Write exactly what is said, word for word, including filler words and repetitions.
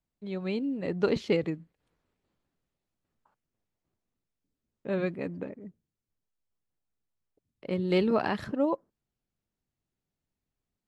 يومين الضوء الشارد. بجد. الليل واخره.